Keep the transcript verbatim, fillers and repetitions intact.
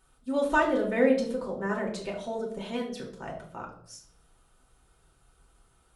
"You will find it a very difficult matter to get hold of the hens," replied the fox.